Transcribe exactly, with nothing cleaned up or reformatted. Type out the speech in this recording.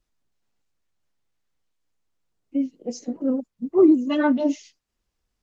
Biz işte bu bu yüzden biz